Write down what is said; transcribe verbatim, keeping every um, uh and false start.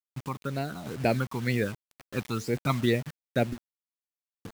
importa nada, dame comida. Entonces también, también